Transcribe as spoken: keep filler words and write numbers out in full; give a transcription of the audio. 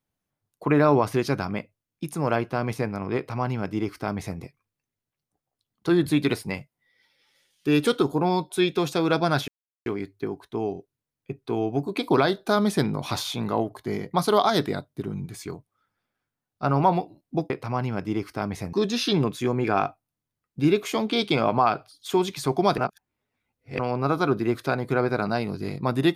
これらを忘れちゃダメ。いつもライター目線なので、たまにはディレクター目線で。というツイートですね。で、ちょっとこのツイートをした裏話を言っておくと、えっと、僕結構ライター目線の発信が多くて、まあそれはあえてやってるんですよ。あの、まあも僕、たまにはディレクター目線。僕自身の強みが、ディレクション経験はまあ正直そこまでな、あの名だたるディレクターに比べたらないので、まあディレク